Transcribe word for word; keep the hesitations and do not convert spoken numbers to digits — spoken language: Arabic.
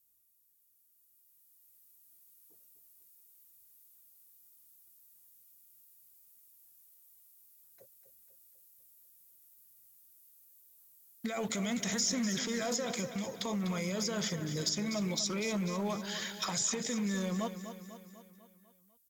لا، وكمان تحس ان الفيل الازرق كانت نقطة مميزة في السينما المصرية، ان هو حسيت ان